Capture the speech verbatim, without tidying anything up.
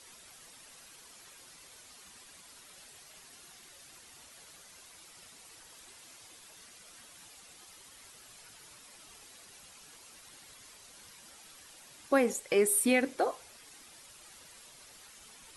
Pues es cierto.